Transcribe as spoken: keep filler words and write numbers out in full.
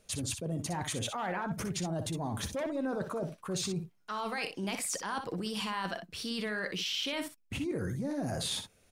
been spending tax risks. All right, I'm preaching on that too long. Throw me another clip, Chrissy. All right, next up we have Peter Schiff. Peter, yes.